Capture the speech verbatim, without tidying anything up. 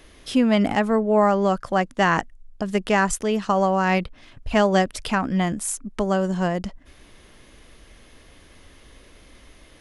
human ever wore a look like that of the ghastly, hollow-eyed, pale-lipped countenance below the hood.